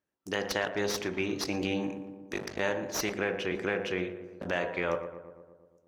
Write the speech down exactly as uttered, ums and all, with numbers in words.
The chap used to be singing with her secretary backyard.